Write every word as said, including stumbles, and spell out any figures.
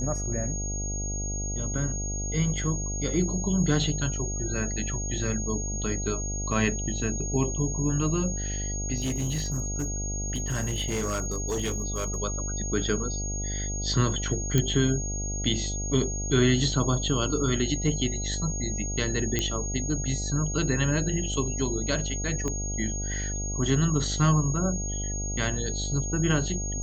Nasıl yani? Ya ben en çok ya ilkokulum gerçekten çok güzeldi. Çok güzel bir okuldaydı. Gayet güzeldi. Ortaokulumda da biz yedinci sınıftık. Bir tane şey vardı. Hocamız vardı, matematik hocamız. Sınıf çok kötü. Biz ö- öğleci sabahçı vardı. Öğleci tek yedinci sınıf bizdik. Diğerleri beş altıydı. Biz sınıfta denemelerde hep sonuncu oluyor. Gerçekten çok kötüyüz. Hocanın da sınavında yani sınıfta birazcık